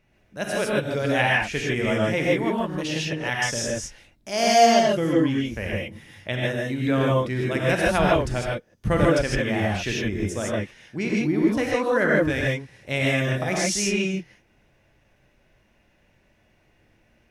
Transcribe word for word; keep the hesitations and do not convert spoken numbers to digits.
That's, That's what a good app should be like. Hey, hey, we want permission to access everything. And then you don't do, like, that's how a productivity app should be. It's like, we, we will take over everything, and if I see